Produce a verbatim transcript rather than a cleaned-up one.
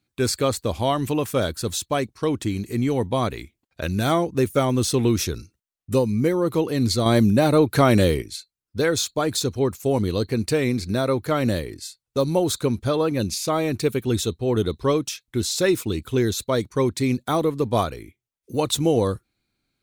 discussed the harmful effects of spike protein in your body, and now they found the solution. The miracle enzyme nattokinase. Their spike support formula contains nattokinase, the most compelling and scientifically supported approach to safely clear spike protein out of the body. What's more,